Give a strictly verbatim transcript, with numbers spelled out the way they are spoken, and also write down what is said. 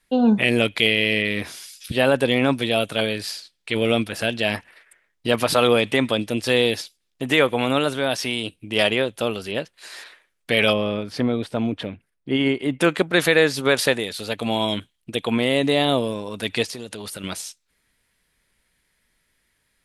Sí, en lo que ya la termino, pues ya otra vez que vuelvo a empezar, ya, ya pasó algo de tiempo. Entonces, te digo, como no las veo así diario, todos los días, pero sí me gusta mucho. ¿Y, y tú qué prefieres ver series? O sea, como de comedia o de qué estilo te gustan más?